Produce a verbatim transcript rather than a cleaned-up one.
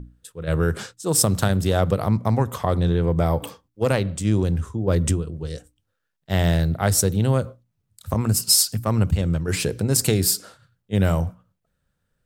whatever. Still sometimes, yeah, but I'm I'm more cognitive about what I do and who I do it with. And I said, you know what? If I'm gonna if I'm gonna pay a membership, in this case, you know,